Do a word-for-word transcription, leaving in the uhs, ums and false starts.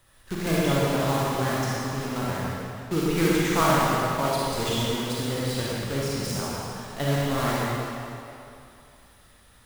who came down from the awful lands of Queen Mother, who appeared to triumph in the false position in which the minister had placed himself, and replied,